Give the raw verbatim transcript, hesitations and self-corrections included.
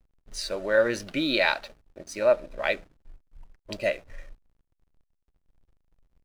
So where is B at? It's the eleventh, right? Okay.